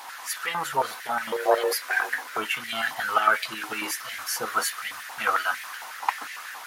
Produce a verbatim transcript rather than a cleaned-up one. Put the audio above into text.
Springs was born in Williamsburg, Virginia and largely raised in Silver Spring, Maryland.